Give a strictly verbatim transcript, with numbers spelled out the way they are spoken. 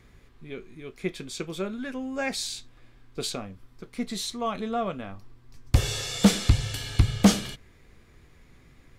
your, your kit and cymbals are a little less the same. The kit is slightly lower now.